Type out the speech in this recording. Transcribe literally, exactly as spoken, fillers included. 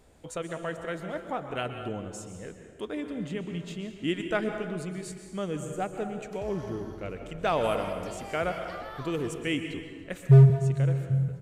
Você sabe que a parte de trás não é quadradona assim, é toda redondinha, bonitinha. E ele tá reproduzindo isso, mano, exatamente igual ao jogo, cara. Que da hora, mano. Esse cara, com todo respeito, é foda. Esse cara é foda.